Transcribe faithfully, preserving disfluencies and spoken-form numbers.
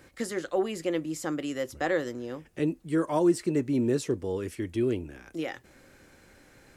Because there's always going to be somebody that's better than you. And you're always going to be miserable if you're doing that. Yeah.